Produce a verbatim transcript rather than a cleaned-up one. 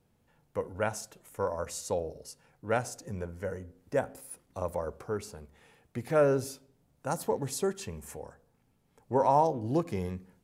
but rest for our souls, rest in the very depth of our person, because that's what we're searching for. We're all looking